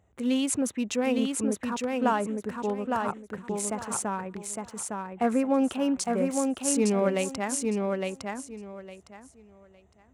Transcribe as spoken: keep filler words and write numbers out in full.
The lees must be drained the from the cup of life before the cup could be set aside. Be set aside. Everyone came to everyone this came sooner or later. Sooner or later. Sooner or later. Sooner or later.